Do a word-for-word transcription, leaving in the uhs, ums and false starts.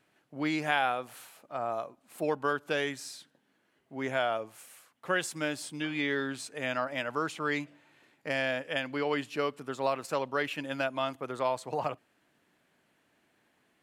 We have uh, four birthdays. We have Christmas, New Year's, and our anniversary. And, and we always joke that there's a lot of celebration in that month, but there's also a lot of